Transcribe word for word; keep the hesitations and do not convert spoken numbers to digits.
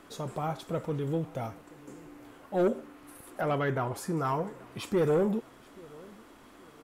sua parte para poder voltar. Ou ela vai dar um sinal esperando